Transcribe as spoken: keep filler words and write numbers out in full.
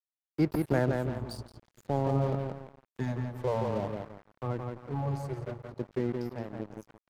Its platforms, fauna and flora are no similar to the great standards.